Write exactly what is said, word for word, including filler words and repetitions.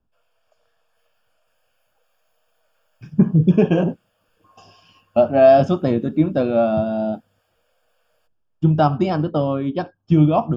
Thật ra số tiền tôi kiếm từ ờ, trung tâm tiếng Anh của tôi chắc chưa góp được